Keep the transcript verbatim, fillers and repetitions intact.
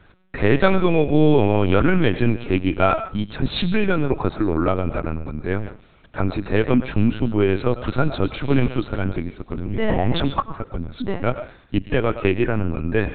대장동하고 연을 맺은 계기가 이천십일 년으로 거슬러 올라간다는 건데요. 당시 대검 중수부에서 부산저축은행 수사를 한 적이 있었거든요. 네. 엄청 큰 사건이었습니다. 네. 이때가 계기라는 건데